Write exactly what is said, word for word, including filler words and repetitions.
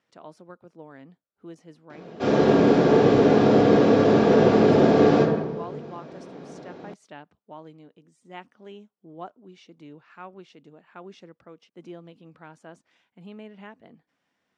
to also work with Lauren, who is his right hand. Wally walked us through step by step. Wally knew exactly what we should do, how we should do it, how we should approach the deal-making process, and he made it happen.